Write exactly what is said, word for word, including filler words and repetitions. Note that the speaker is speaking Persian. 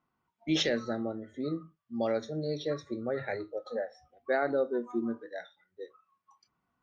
بیش از زمان فیلم، ماراتن یکی از فیلم‌های هری پاتر است و به علاوه فیلم پدرخوانده.